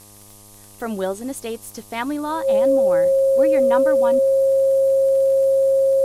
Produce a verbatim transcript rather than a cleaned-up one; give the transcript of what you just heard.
From wills and estates to family law and more, we're your number one